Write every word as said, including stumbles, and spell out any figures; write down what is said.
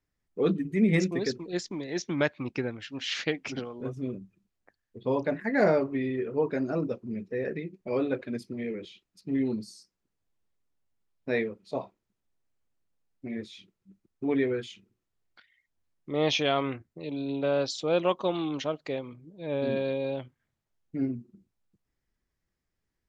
قلت اديني هنت اسمه كده. اسم اسم اسم متني كده، مش مش فاكر مش والله. اسمه. هو كان حاجة بي... هو كان ألدغ متهيألي، أقول لك كان اسمه إيه يا باشا؟ اسمه يونس. أيوه صح. ماشي. قول يا باشا. ماشي يا عم، السؤال رقم مش عارف كام. مم. آه... مم.